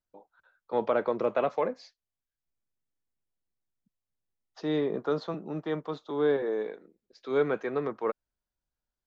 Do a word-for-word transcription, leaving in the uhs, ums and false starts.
como para contratar a Forest. Sí, entonces un, un tiempo estuve, estuve metiéndome por